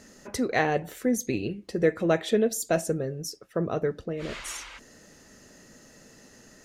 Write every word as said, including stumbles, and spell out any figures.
to add Frisbee to their collection of specimens from other planets.